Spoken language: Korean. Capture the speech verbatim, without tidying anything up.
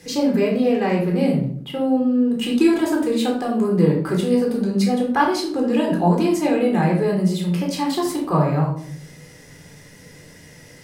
신 Very Alive는 좀 귀 기울여서 들으셨던 분들, 그 중에서도 눈치가 좀 빠르신 분들은 어디에서 열린 라이브였는지 좀 캐치하셨을 거예요.